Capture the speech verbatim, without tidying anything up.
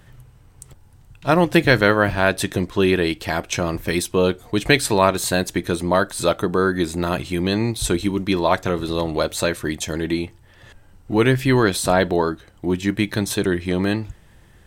I don't think I've ever had to complete a CAPTCHA on Facebook, which makes a lot of sense because Mark Zuckerberg is not human, so he would be locked out of his own website for eternity. What if you were a cyborg? Would you be considered human?